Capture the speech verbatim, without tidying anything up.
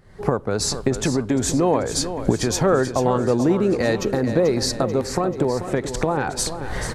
purpose is to reduce noise, which is heard along the leading edge and base of the front door fixed glass.